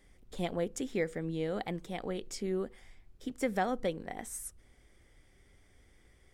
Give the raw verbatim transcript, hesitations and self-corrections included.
Can't wait to hear from you and can't wait to keep developing this.